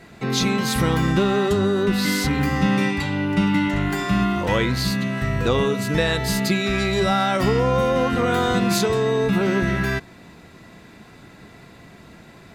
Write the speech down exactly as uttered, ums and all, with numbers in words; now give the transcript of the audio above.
Choose from the sea, hoist those nets till our old runs over.